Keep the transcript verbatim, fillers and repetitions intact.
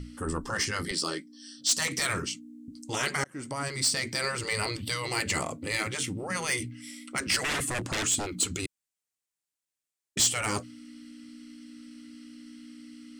Because repression of, he's like, steak dinners. Linebackers buying me steak dinners. I mean, I'm doing my job. You know, just really a joyful person to be. Stood out.